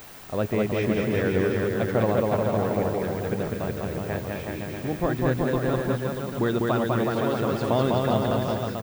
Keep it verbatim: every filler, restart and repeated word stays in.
I like the idea of there. I've tried a lot of more, but never find it. More important to where the final final is.